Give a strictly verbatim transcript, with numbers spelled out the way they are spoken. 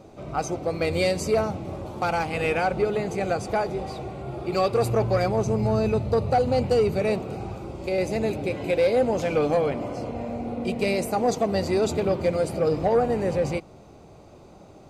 a su conveniencia para generar violencia en las calles, y nosotros proponemos un modelo totalmente diferente, que es en el que creemos en los jóvenes y que estamos convencidos que lo que nuestros jóvenes necesitan